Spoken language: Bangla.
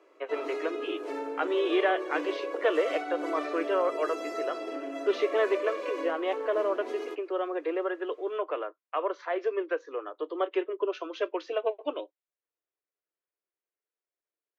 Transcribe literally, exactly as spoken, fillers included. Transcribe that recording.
আমি দেখলাম কি আমি এর আগে শীতকালে একটা তোমার সোয়েটার অর্ডার দিয়েছিলাম, তো সেখানে দেখলাম কি যে আমি এক কালার অর্ডার দিয়েছি কিন্তু ওরা আমাকে ডেলিভারি দিল অন্য কালার, আবার সাইজও মিলতেছিল না। তো তোমার কিরকম কোনো সমস্যায় পড়ছিল কখনো?